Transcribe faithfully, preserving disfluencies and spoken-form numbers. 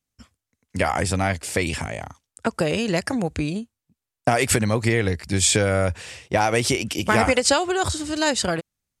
Ja, hij is dan eigenlijk vega, ja. Oké, okay, lekker moppie. Nou, ik vind hem ook heerlijk. Dus uh, ja, weet je... Ik, ik, maar ja. heb je dit zelf bedacht of het luisteraar?